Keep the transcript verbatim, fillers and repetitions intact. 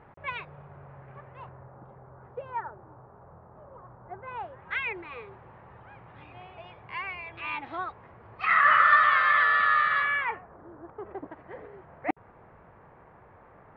Fence. A fence. Shield. Evade. Iron Man. Evade Iron Man. And Hulk.